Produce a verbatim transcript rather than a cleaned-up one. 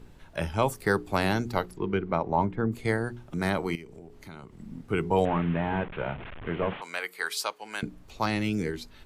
A healthcare plan, talked a little bit about long-term care. On that, we kind of put a bow on that. Uh, there's also Medicare supplement planning. There's